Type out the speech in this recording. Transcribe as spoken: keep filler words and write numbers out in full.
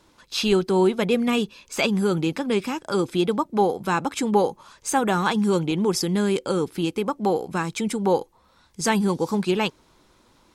Chiều tối và đêm nay sẽ ảnh hưởng đến các nơi khác ở phía Đông Bắc Bộ và Bắc Trung Bộ, sau đó ảnh hưởng đến một số nơi ở phía Tây Bắc Bộ và Trung Trung Bộ. Do ảnh hưởng của không khí lạnh,